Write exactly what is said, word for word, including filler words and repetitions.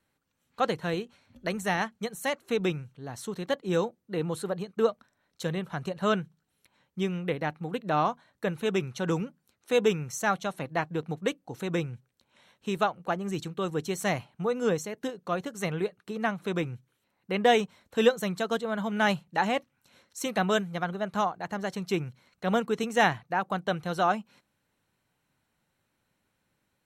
Có thể thấy, đánh giá, nhận xét, phê bình là xu thế tất yếu để một sự vật hiện tượng trở nên hoàn thiện hơn. Nhưng để đạt mục đích đó, cần phê bình cho đúng, phê bình sao cho phải đạt được mục đích của phê bình. Hy vọng qua những gì chúng tôi vừa chia sẻ, mỗi người sẽ tự có ý thức rèn luyện kỹ năng phê bình. Đến đây, thời lượng dành cho câu chuyện văn hôm nay đã hết. Xin cảm ơn nhà văn Nguyễn Văn Thọ đã tham gia chương trình. Cảm ơn quý thính giả đã quan tâm theo dõi.